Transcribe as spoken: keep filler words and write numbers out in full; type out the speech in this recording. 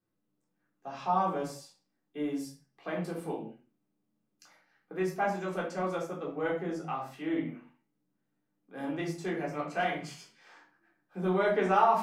The harvest is plentiful. But this passage also tells us that the workers are few. And this too has not changed. The workers are